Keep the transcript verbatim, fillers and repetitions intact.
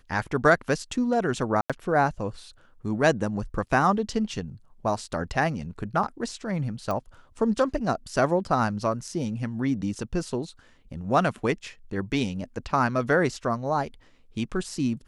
After breakfast, two letters arrived for Athos, who read them with profound attention, whilst D'Artagnan could not restrain himself from jumping up several times on seeing him read these epistles, in one of which, there being at the time a very strong light, he perceived